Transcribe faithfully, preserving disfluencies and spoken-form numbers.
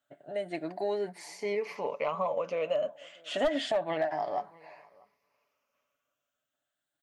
那几个姑子欺负，然后我就有点实在是受不了了。